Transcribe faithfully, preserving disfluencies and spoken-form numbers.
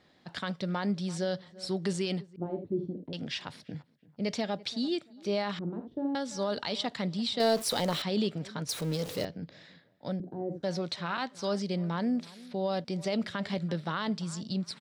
erkrankte Mann diese so gesehen weiblichen Eigenschaften. In der Therapie der Hamadscha soll Aisha Kandisha zu einer Heiligen transformiert werden. Und als Resultat soll sie den Mann vor denselben Krankheiten bewahren, die sie ihm zuvor